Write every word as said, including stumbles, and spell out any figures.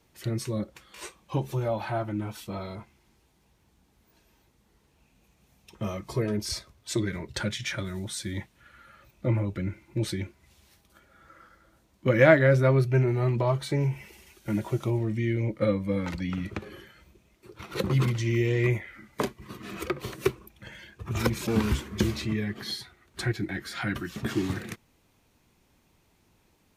Thanks a lot. Hopefully I'll have enough uh, uh, clearance so they don't touch each other. We'll see. I'm hoping. We'll see. But yeah, guys, that was been an unboxing and a quick overview of uh, the E V G A GeForce G T X Titan X hybrid cooler.